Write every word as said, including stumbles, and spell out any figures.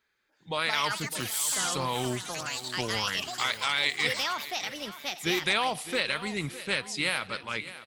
My, My outfits, outfits are so, so boring. boring. I, I, I, they all fit. Everything fits. They, yeah, they all fit. Everything fits. Yeah, but like.